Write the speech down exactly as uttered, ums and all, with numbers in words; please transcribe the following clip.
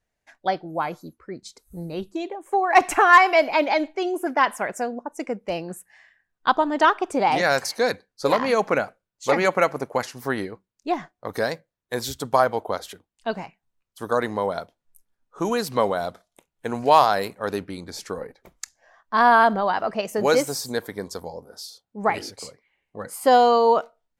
like why he preached naked for a time and, and, and things of that sort. So lots of good things up on the docket today. Yeah, that's good. So yeah. let me open up. Sure. Let me open up with a question for you. Yeah. Okay? And it's just a Bible question. Okay. It's regarding Moab. Who is Moab and why are they being destroyed? Uh, Moab. Okay, so What's this... the significance of all this? Right. Basically. Right. So